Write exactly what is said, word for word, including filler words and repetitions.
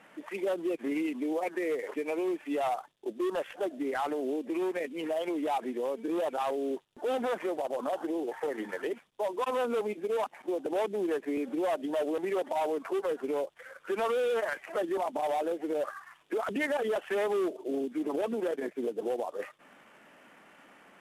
စီကံပြည့်ဒီလိုအပ်တဲ့ကျွန်တော်တို့စီကဥပဒေစက်ကြီးအားလုံးကိုသူတို့နဲ့ညှိနှိုင်းလို့ရပြီးတော့သူတို့ကဒါကိုကွန်ဖရင့်လုပ်ပါပေါ့နော်သူတို့အဖွဲ့နေတယ်လေကွန်ဖရင့်လုပ်ပြီးသူတို့ကသဘောတူတယ်ဆိုရင်သူတို့ကဒီမှာဝင်ပြီးတော့ပါဝင်ထိုးမယ်ဆိုတော့ကျွန်တော်တို့ရဲ့စက်ကြီးမှာပါပါလဲဆိုတော့ဒီအပြည့်ကရဆဲဖို့ဟိုသူသဘောတူလိုက်တယ်ဆိုတဲ့သဘောပါပဲ